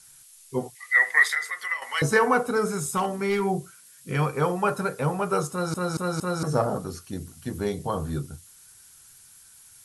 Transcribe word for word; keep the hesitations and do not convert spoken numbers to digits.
É um processo natural, mas é uma transição meio... É, é, uma, é uma das transições transições que, que vem com a vida.